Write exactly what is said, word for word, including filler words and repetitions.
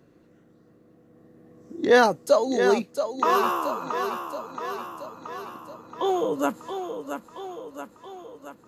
Yeah, totally. Yeah, totally. Ah, totally. Totally. Totally. Totally. Oh, the, oh, the, oh, the, oh, the.